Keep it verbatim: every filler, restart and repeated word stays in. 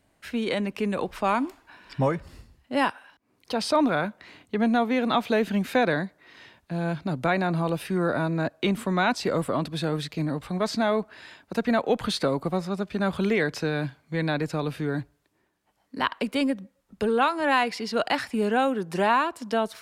en de kinderopvang. Mooi. Ja. Ja, Sandra, je bent nou weer een aflevering verder. Uh, nou, bijna een half uur aan uh, informatie over antroposofische kinderopvang. Wat, is nou, wat heb je nou opgestoken? Wat, wat heb je nou geleerd uh, weer na dit half uur? Nou, ik denk het belangrijkste is wel echt die rode draad. Dat